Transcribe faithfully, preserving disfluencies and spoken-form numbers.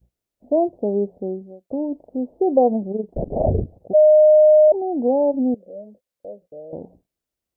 Солнце вышло из-за тучи, все бомжи катались. Самый главный дом сказал.